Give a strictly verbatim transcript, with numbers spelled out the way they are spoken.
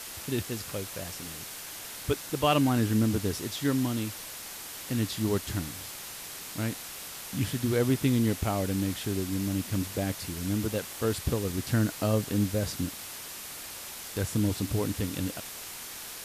But it is quite fascinating. But the bottom line is, remember this. It's your money, and it's your terms, right? You should do everything in your power to make sure that your money comes back to you. Remember that first pillar, return of investment. That's the most important thing. And